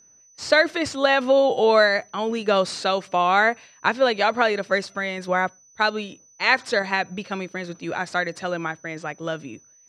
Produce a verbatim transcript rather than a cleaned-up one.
surface level or only go so far. I feel like y'all probably the first friends where I probably, after have becoming friends with you, I started telling my friends, like, love you.